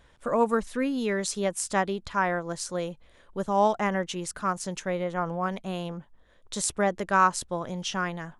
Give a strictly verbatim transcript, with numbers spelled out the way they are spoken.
For over three years he had studied tirelessly, with all energies concentrated on one aim, to spread the gospel in China.